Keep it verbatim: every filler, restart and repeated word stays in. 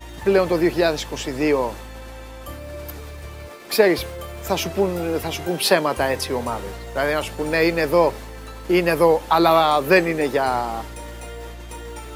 πλέον το δύο χιλιάδες είκοσι δύο, ξέρεις, θα σου πουν, θα σου πουν ψέματα έτσι οι ομάδες. Δηλαδή να σου πούν ναι, είναι εδώ, είναι εδώ, αλλά δεν είναι για,